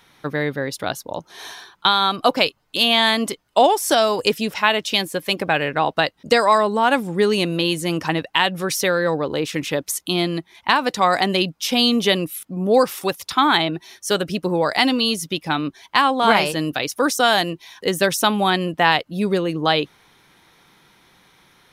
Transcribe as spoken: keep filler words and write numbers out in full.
very, very stressful. Um, okay. And also, if you've had a chance to think about it at all, but there are a lot of really amazing kind of adversarial relationships in Avatar, and they change and f- morph with time. So the people who are enemies become allies right. and vice versa. And is there someone that you really like?